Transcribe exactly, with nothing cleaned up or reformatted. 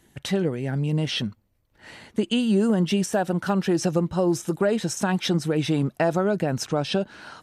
artillery ammunition. The E U and G seven countries have imposed the greatest sanctions regime ever against Russia,